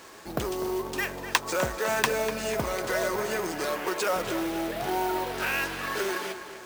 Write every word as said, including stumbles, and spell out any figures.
Sakanya ni magaya wenye unyapo cha tupo.